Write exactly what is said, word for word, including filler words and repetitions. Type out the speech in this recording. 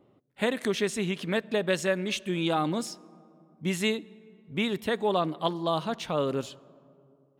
Her köşesi hikmetle bezenmiş dünyamız bizi bir tek olan Allah'a çağırır.